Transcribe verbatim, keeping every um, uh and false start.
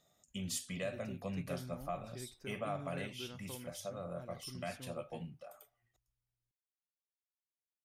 Inspirat en contes de fades, Eva apareix disfressada de personatge de conte.